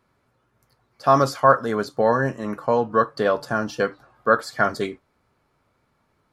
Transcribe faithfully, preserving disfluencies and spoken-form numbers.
Thomas Hartley was born in Coalbrookdale Township, Berks County.